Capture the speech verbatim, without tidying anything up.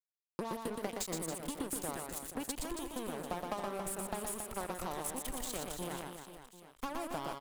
Like infections of kidney stones, which can be healed by following some basic protocols which we'll share here. However,